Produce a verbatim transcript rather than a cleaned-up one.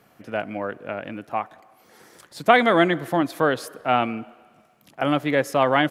into that more uh, in the talk. So talking about rendering performance first, um, I don't know if you guys saw Ryan